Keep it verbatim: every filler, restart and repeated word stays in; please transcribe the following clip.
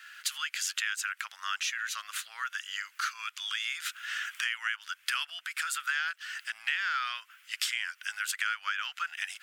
Because the Jazz had a couple non-shooters on the floor that you could leave. They were able to double because of that, and now you can't. And there's a guy wide open, and he